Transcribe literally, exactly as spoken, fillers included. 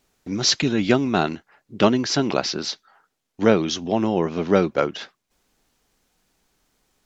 A muscular young man, donning sunglasses, rows one oar of a rowboat.